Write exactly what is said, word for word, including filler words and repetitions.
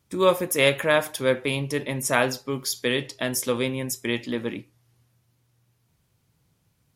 Two of its aircraft were painted in Salzburg Spirit and Slovenian Spirit livery.